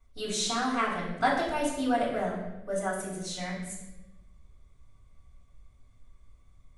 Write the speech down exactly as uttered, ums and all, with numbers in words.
You shall have him, let the price be what it will, was Elsie's assurance.